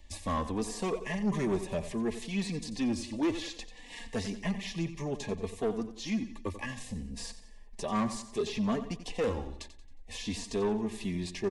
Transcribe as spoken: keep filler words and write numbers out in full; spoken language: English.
His father was so angry with her for refusing to do as he wished that he actually brought her before the Duke of Athens to ask that she might be killed if she still refused to